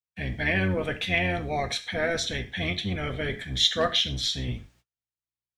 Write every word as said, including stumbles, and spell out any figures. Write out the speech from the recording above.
A man with a can walks past a painting of a construction scene.